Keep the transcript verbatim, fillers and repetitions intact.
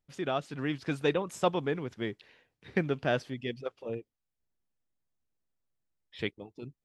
I've seen Austin Reaves because they don't sub him in with me in the past few games I've played. Shake Milton.